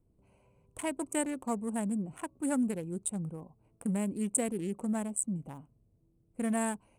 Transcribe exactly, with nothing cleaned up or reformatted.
탈북자를 거부하는 학부형들의 요청으로 그만 일자리를 잃고 말았습니다. 그러나